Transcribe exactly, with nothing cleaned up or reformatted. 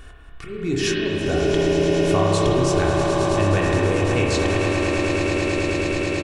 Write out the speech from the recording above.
Be assured of that. Fast took his hat and went away in haste.